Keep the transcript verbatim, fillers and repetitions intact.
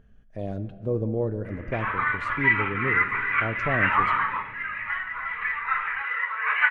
and, though the mortar and the placard were speedily removed, our triumph was